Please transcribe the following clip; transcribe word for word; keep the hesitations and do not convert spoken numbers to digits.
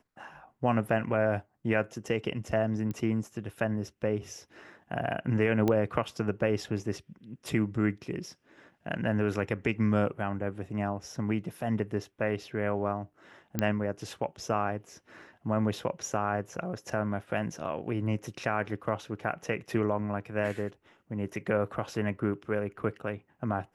one event where you had to take it in turns in teams to defend this base, uh, and the only way across to the base was this two bridges, and then there was like a big moat around everything else, and we defended this base real well, and then we had to swap sides. And when we swapped sides, I was telling my friends, oh, we need to charge across, we can't take too long like they did, we need to go across in a group really quickly. And my